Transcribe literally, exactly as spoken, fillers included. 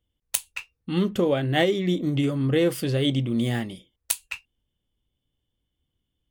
Mto wa Naili ndio mrefu zaidi duniani.